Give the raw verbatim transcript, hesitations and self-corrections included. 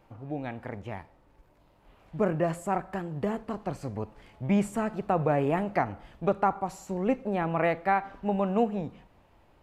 hubungan kerja. Berdasarkan data tersebut, bisa kita bayangkan betapa sulitnya mereka memenuhi